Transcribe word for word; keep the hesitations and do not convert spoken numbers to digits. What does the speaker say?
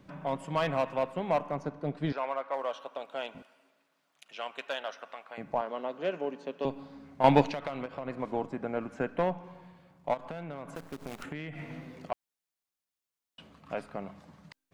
Անցումային հատվածում մարդկանց հետ կնքվի ժամանակավոր աշխատանքային ժամկետային աշխատանքային պայմանագրեր, որից հետո ամբողջական մեխանիզմը գործի դնելուց հետո արդեն նրանց հետ կկնքվի այսքանը։